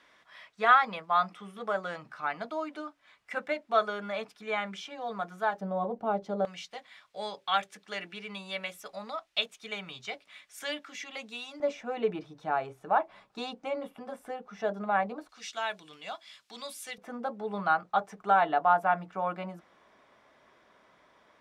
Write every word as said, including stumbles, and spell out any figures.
Yani vantuzlu balığın karnı doydu. Köpek balığını etkileyen bir şey olmadı. Zaten o avı parçalamıştı. O artıkları birinin yemesi onu etkilemeyecek. Sığır kuşuyla geyiğin de şöyle bir hikayesi var. Geyiklerin üstünde sığır kuşu adını verdiğimiz kuşlar bulunuyor. Bunun sırtında bulunan atıklarla, bazen mikroorganizma